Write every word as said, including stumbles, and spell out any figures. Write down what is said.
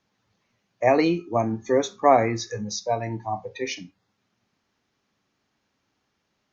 Ellie won first prize in the spelling competition.